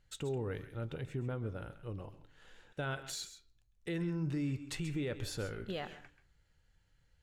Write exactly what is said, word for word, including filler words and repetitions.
story, and I don't know if you remember that or not, that in the T V episode, yeah.